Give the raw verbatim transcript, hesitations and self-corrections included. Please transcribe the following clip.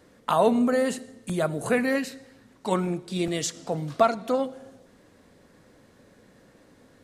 a hombres y a mujeres con quienes comparto